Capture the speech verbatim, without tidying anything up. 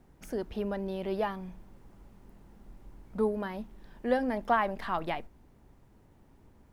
สื่อพิมพ์วันนี้หรือยังรู้ไหมเรื่องนั้นกลายเป็นข่าวใหญ่